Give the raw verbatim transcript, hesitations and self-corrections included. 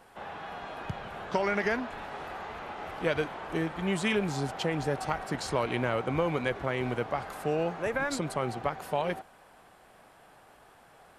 Colin again. Yeah, the, the, the New Zealanders have changed their tactics slightly now. At the moment, they're playing with a back four, sometimes a back five.